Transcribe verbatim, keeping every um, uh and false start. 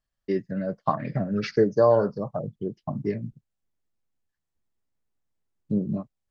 在那躺一躺就睡觉，就还是躺垫子。你呢？